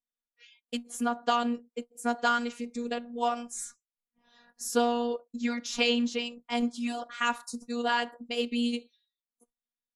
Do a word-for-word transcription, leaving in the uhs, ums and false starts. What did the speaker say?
it's not done. It's not done if you do that once. So you're changing and you'll have to do that maybe